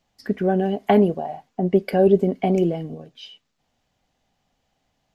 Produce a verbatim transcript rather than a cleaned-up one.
could run anywhere and be coded in any language.